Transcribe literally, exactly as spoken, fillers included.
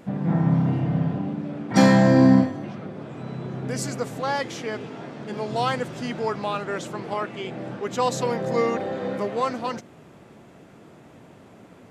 This is the flagship in the line of keyboard monitors from Harkey, which also include the one hundred